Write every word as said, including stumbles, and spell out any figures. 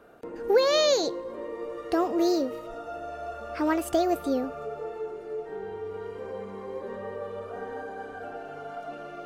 Wait! Don't leave. I want to stay with you.